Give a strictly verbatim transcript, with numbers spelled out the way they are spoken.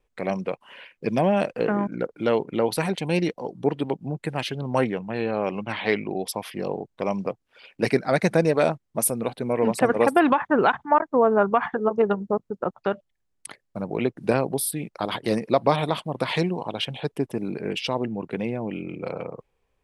الكلام ده. انما اه. ل- لو لو ساحل شمالي أو برضه ب- ممكن عشان الميه الميه لونها حلو وصافيه والكلام ده. لكن اماكن تانية بقى مثلا رحت مره انت مثلا راس. بتحب البحر الاحمر ولا البحر الابيض المتوسط اكتر؟ انا بقول لك ده بصي على ح- يعني لا البحر الاحمر ده حلو علشان حته ال- الشعب المرجانيه